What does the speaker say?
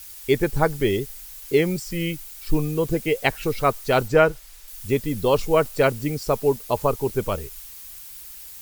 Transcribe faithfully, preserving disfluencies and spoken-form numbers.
এতে থাকবে এমসি শূন্য থেকে একশো সাত চার্জার, যেটি দশ ওয়াট চার্জিং সাপোর্ট অফার করতে পারে।